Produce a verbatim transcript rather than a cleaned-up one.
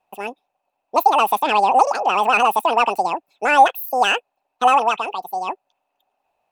One. Misty, hello sister, how are you? Lady Anglo as well, hello sister and welcome to you. Marlexia, hello and welcome, great to see you.